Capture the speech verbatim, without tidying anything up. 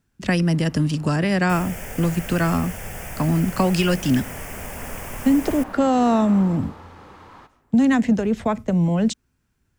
Intra imediat în vigoare, era lovitura ca, un, ca o ghilotină. Pentru că noi ne-am fi dorit foarte mult